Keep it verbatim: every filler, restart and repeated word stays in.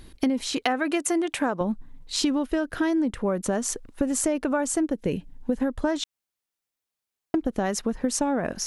And if she ever gets into trouble, she will feel kindly towards us for the sake of our sympathy with her pleasure, sympathize with her sorrows.